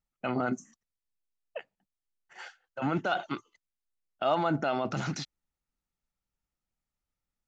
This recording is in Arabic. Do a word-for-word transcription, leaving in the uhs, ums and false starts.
يا مهندس. طب ما انت، اه ما انت ما طلبتش.